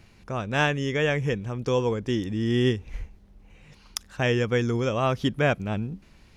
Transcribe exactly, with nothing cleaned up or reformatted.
ก่อนหน้านี้ก็ยังเห็นทำตัวปกติดีใครจะไปรู้แต่ว่าเขาคิดแบบนั้น